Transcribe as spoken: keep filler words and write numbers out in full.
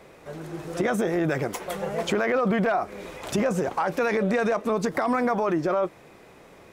ঠিক আছে, এই দেখেন চলে গেল দুইটা। ঠিক আছে, আরেকটা দেখেন দিয়ে দিয়ে আপনার হচ্ছে কামরাঙ্গা বডি, যারা